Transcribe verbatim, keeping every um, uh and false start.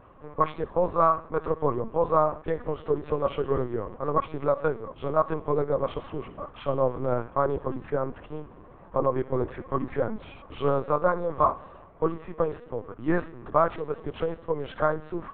właśnie poza metropolią, poza piękną stolicą naszego regionu. Ale właśnie dlatego, że na tym polega wasza służba, szanowne panie policjantki, panowie policjanci, że zadaniem was, Policji Państwowej, jest dbać o bezpieczeństwo mieszkańców